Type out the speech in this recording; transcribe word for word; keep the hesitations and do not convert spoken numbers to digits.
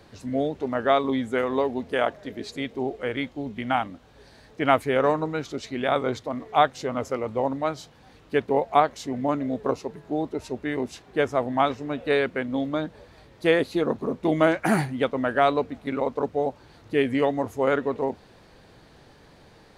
του μεγάλου ιδεολόγου και ακτιβιστή του Ερίκου Ντινάν. Την αφιερώνουμε στους χιλιάδες των άξιων εθελοντών μας και του άξιου μόνιμου προσωπικού, τους οποίους και θαυμάζουμε και επενούμε και χειροκροτούμε για το μεγάλο ποικιλότροπο και ιδιόμορφο έργο το